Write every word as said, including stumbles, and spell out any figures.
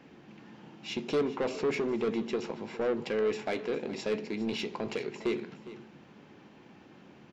She came across social media details of a foreign terrorist fighter and decided to initiate contact with him.